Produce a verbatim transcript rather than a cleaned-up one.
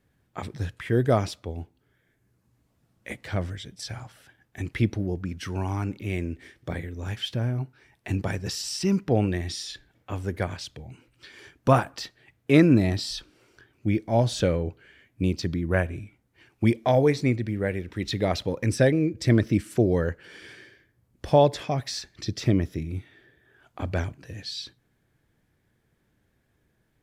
of the pure gospel, it covers itself. And people will be drawn in by your lifestyle and by the simpleness of the gospel. But in this, we also need to be ready. We always need to be ready to preach the gospel. In Second Timothy four, Paul talks to Timothy about this.